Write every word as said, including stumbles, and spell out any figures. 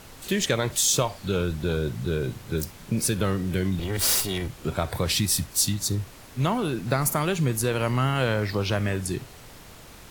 Tu sais, jusqu'à temps que tu sortes de, de, de, de, tu sais, d'un, d'un milieu si rapproché, si petit, tu sais. Non, dans ce temps-là, je me disais vraiment, euh, je vais jamais le dire.